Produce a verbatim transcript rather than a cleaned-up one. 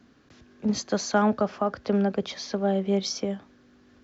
инстасамка факты многочасовая версия